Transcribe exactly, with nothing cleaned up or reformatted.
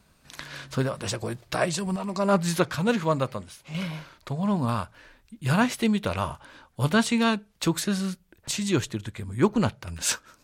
それで私はこれ大丈夫なのかなと実はかなり不安だったんです。ところがやらしてみたら私が直接指示をしている時も良くなったんです。